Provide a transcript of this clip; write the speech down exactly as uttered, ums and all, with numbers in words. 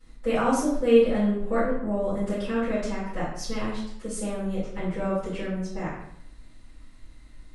They also played an important role in the counterattack that smashed the salient and drove the Germans back.